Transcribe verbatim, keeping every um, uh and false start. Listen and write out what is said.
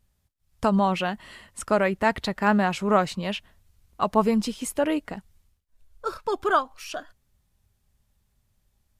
To może, skoro i tak czekamy, aż urośniesz, opowiem ci historyjkę. Ach, poproszę.